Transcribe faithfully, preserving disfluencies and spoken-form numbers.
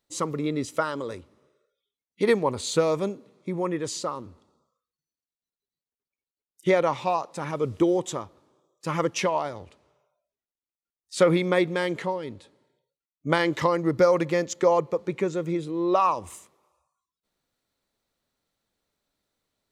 somebody in his family. He didn't want a servant, he wanted a son. He had a heart to have a daughter, to have a child. So he made mankind. Mankind rebelled against God, but because of his love,